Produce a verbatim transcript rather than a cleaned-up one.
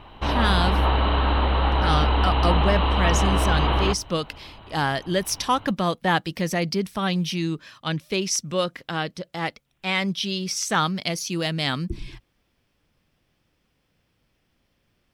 have uh, a, a web presence on Facebook. Uh, let's talk about that, because I did find you on Facebook uh, at Angie Summ, S U M M.